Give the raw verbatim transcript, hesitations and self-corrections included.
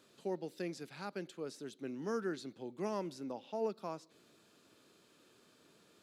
horrible things have happened to us. There's been murders and pogroms and the Holocaust.